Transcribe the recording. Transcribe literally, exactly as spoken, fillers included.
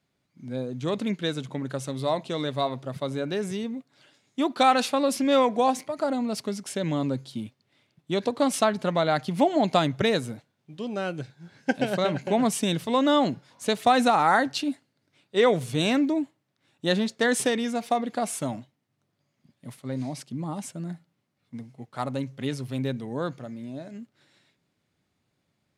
de outra empresa de comunicação visual que eu levava para fazer adesivo. E o cara falou assim, meu, eu gosto pra caramba das coisas que você manda aqui. E eu tô cansado de trabalhar aqui. Vamos montar uma empresa? Do nada. Ele falou, como assim? Ele falou, não, você faz a arte, eu vendo e a gente terceiriza a fabricação. Eu falei, nossa, que massa, né? O cara da empresa, o vendedor, pra mim é...